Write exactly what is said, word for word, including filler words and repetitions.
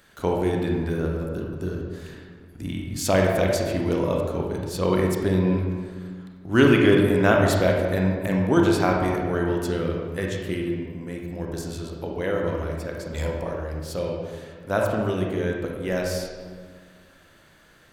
COVID and the, the the the side effects, if you will, of COVID. So it's been really good in that respect, and, and we're just happy that we're able to educate and make more businesses aware about high techs and yeah. bartering. So that's been really good. But yes,